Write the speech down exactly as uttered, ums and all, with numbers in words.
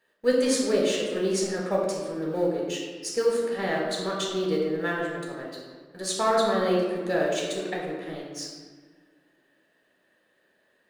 With this wish of releasing her property from the mortgage, skilful care was much needed in the management of it, and as far as my lady could go, she took every pains.